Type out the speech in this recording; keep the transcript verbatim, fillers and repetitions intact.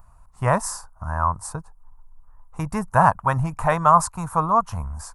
"Yes," I answered. "He did that when he came asking for lodgings."